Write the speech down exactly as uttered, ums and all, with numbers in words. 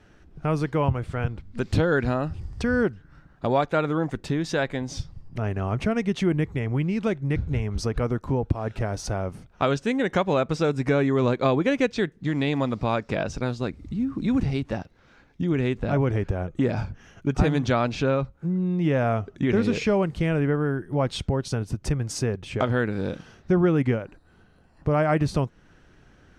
How's it going, my friend? The turd, huh? Turd. I walked out of the room for two seconds. I know. I'm trying to get you a nickname. We need like nicknames like other cool podcasts have. I was thinking a couple episodes ago, you were like, oh, we got to get your, your name on the podcast. And I was like, you you would hate that. You would hate that. I would hate that. Yeah. The Tim I'm, and John show. Mm, yeah. You'd There's a it. show in Canada. If you've ever watched Sportsnet, it's the Tim and Sid show. I've heard of it. They're really good. But I, I just don't.